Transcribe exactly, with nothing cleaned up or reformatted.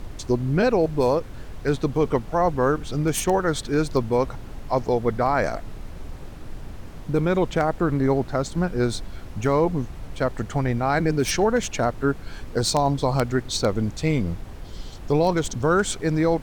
The middle book is the book of Proverbs, and the shortest is the book of Obadiah. The middle chapter in the Old Testament is Job, chapter twenty-nine, and the shortest chapter is Psalms one hundred seventeen. The longest verse in the Old